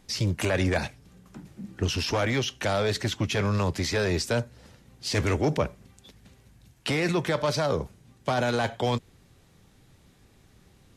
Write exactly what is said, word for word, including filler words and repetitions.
sin claridad. Los usuarios, cada vez que escuchan una noticia de esta, se preocupan. ¿Qué es lo que ha pasado? Para la con